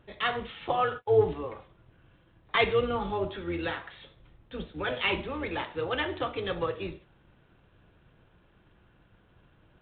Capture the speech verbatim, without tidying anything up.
I would fall over. I don't know how to relax. To, when I do relax, and what I'm talking about is